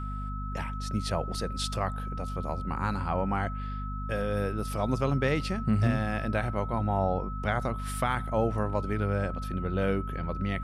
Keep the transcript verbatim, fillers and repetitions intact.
ja, het is niet zo ontzettend strak dat we het altijd maar aanhouden, maar uh, dat verandert wel een beetje. Mm-hmm. Uh, en daar hebben we ook allemaal, praten ook vaak over, wat willen we, wat vinden we leuk en wat meer